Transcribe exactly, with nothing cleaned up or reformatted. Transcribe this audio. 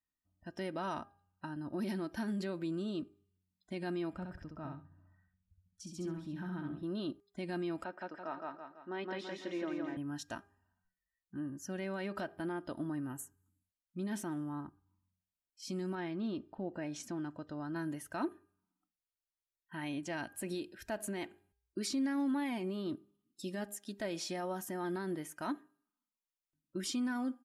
例えば、あの、親の誕生日に手紙を書くとか、父の日、母の日に手紙を書くとか、毎年するようになりました。うん、それは良かったなと思います。皆さんは死ぬ前に後悔しそうなことは何ですか？はい、じゃあ次、二つ目。失う前に気がつきたい幸せは何ですか？失うっ